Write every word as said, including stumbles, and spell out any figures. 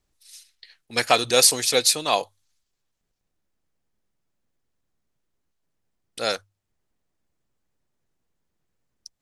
o mercado de ações tradicional. É,